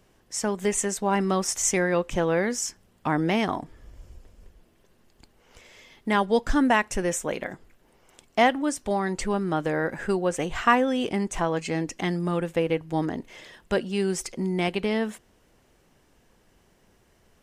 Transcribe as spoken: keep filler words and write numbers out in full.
So this is why most serial killers are male. Now, we'll come back to this later. Ed was born to a mother who was a highly intelligent and motivated woman, but used negative